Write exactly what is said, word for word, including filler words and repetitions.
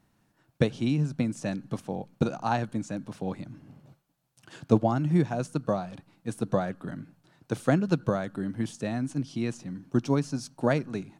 But he has been sent before, but I have been sent before him. The one who has the bride is the bridegroom. The friend of the bridegroom who stands and hears him rejoices greatly